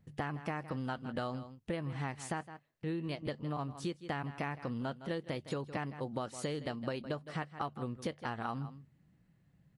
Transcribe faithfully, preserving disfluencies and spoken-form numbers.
ตามการกำหนดម្ដងព្រះមហាក្សត្រឬអ្នកដឹកនាំជាតិតាមការកំណត់ត្រូវតែចូលកាន់ឧបបទសេដើម្បីដុសខាត់អប់រំចិត្តអារម្មណ៍